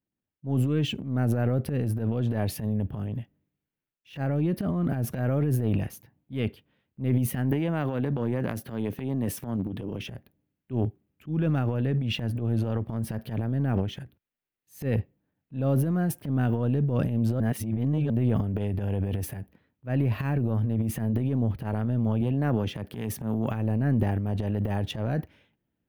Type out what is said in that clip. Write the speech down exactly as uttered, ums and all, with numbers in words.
موضوعش مضرات ازدواج در سنین پایینه. شرایط آن از قرار ذیل است. یک، نویسنده مقاله باید از طایفه نسوان بوده باشد. دو، طول مقاله بیش از دو هزار و پانصد کلمه نباشد. سه، لازم است که مقاله با امضا نصیبه نگارنده آن به اداره برسد، ولی هرگاه نویسنده محترم مایل نباشد که اسم او علنا در مجله درج شود،